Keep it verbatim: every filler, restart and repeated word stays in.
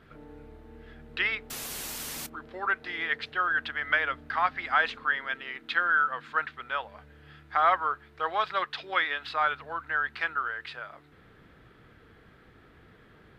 D reported the exterior to be made of coffee ice cream and the interior of French vanilla. However, there was no toy inside as ordinary Kinder Eggs have.